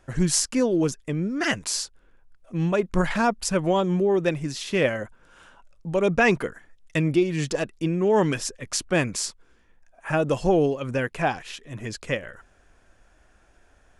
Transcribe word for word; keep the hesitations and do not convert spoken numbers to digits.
whose skill was immense, might perhaps have won more than his share, but a banker, engaged at enormous expense, had the whole of their cash in his care.